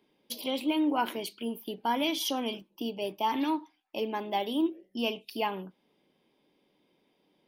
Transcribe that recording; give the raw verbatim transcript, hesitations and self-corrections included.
Los tres lenguajes principales son el tibetano, el mandarín y el qiang.